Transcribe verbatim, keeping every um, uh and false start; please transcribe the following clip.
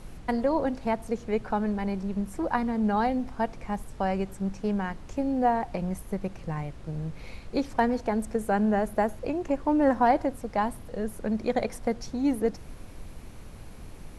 Hallo und herzlich willkommen, meine Lieben, zu einer neuen Podcast-Folge zum Thema Kinderängste begleiten. Ich freue mich ganz besonders, dass Inke Hummel heute zu Gast ist und ihre Expertise